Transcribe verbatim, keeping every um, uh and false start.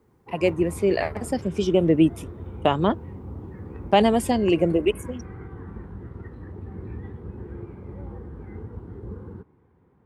الحاجات دي، بس للاسف مفيش جنب بيتي، فاهمه؟ فانا مثلا اللي جنب بيتي.